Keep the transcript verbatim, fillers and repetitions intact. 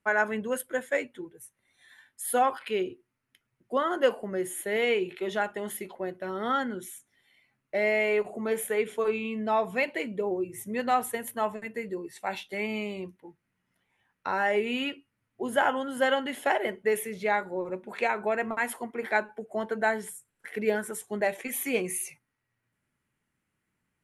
trabalhava em duas prefeituras. Só que, quando eu comecei, que eu já tenho cinquenta anos, é, eu comecei foi em noventa e dois, mil novecentos e noventa e dois, faz tempo. Aí, os alunos eram diferentes desses de agora, porque agora é mais complicado por conta das crianças com deficiência.